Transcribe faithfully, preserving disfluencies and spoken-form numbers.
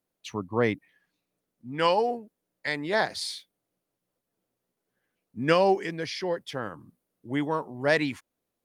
were great. No and yes. No in the short term. We weren't ready